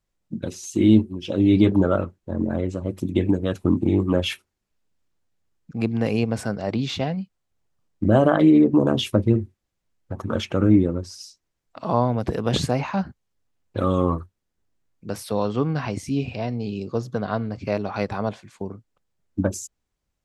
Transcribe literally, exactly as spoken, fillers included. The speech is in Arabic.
بس ايه، مش اي جبنة بقى يعني، عايزة حتة جبنة كده تكون ايه، ناشفة. جبنة ايه مثلا، قريش يعني؟ لا لا، اي جبنة ناشفة كده، ما تبقاش طرية بس. اه، ما تبقاش سايحة. اه. بس هو اظن هيسيح يعني غصب عنك يعني لو هيتعمل في الفرن. بس